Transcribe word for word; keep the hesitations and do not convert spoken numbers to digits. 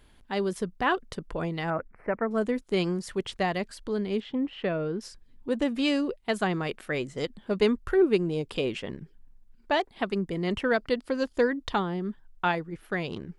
I was about to point out several other things which that explanation shows, with a view, as I might phrase it, of improving the occasion. But having been interrupted for the third time, I refrain.